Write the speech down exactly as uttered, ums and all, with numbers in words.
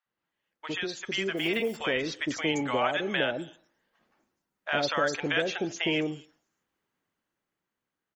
which is to be the meeting place between God and men, as our convention theme